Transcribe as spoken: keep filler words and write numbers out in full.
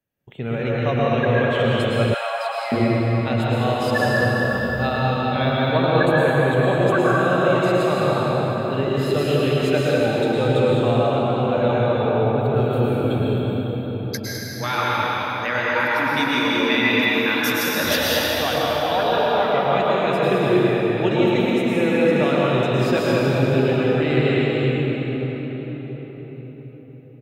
You know, any other questions that they ask you as the master. Um, and one of those is, what is the earliest time that it is socially acceptable to go to a bar and alcohol with no food? Wow, there are, I can give you many answers to that. Right, I think there's two. What do you think is the earliest time that it is acceptable to do it really?